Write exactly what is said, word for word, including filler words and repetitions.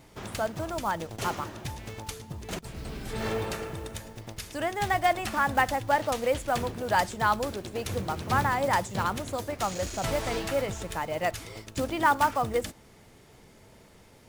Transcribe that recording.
સંતોનો માન્યો આભાર. સુરેન્દ્રનગરની થાન બેઠક પર કોંગ્રેસ પ્રમુખનું રાજીનામું. ઋત્વિક મકવાણાએ રાજીનામું સોંપી કોંગ્રેસ સભ્ય તરીકે રહેશે કાર્યરત. ચોટીલામાં કોંગ્રેસ